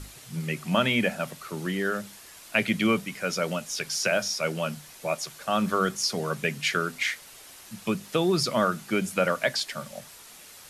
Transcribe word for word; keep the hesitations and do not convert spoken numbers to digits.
make money, to have a career. I could do it because I want success. I want lots of converts or a big church. But those are goods that are external.